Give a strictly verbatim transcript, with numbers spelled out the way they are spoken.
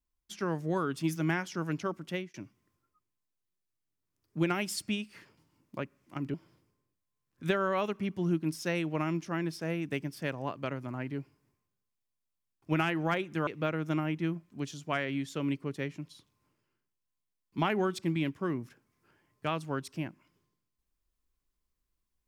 master of words. He's the master of interpretation. When I speak, like I'm doing, there are other people who can say what I'm trying to say. They can say it a lot better than I do. When I write, they're better than I do, which is why I use so many quotations. My words can be improved. God's words can't.